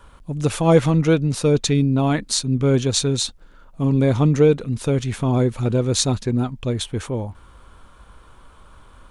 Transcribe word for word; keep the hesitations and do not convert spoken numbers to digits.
Of the five hundred thirteen knights and burgesses, only one hundred thirty-five had ever sat in that place before.